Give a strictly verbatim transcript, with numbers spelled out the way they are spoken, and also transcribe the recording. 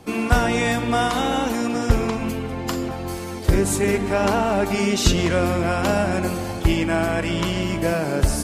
나의 마음은 되새가기 싫어하는 이날이 갔어.